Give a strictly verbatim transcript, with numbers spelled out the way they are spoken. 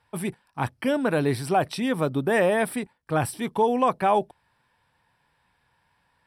a Câmara Legislativa do D F classificou o local